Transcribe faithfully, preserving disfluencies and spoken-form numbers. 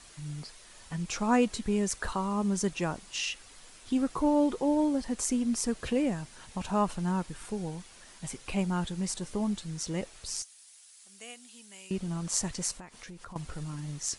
and, and tried to be as calm as a judge. He recalled all that had seemed so clear not half an hour before, as it came out of Mister Thornton's lips, and then he made an unsatisfactory compromise.